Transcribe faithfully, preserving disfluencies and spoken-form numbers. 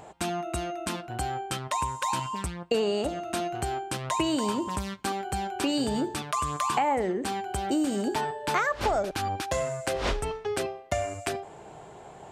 A P P L E apple.